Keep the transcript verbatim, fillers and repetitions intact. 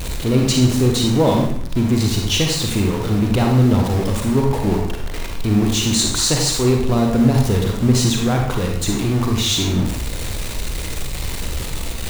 In eighteen thirty-one, he visited Chesterfield and began the novel of Rookwood, in which he successfully applied the method of Missus Radcliffe to English seamen.